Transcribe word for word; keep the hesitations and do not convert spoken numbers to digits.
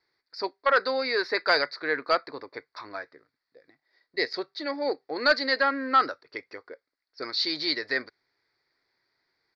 そっからどういう世界が作れるかってことを結構考えてるんだよね。で、そっちの方、同じ値段なんだって結局。その シージー で全部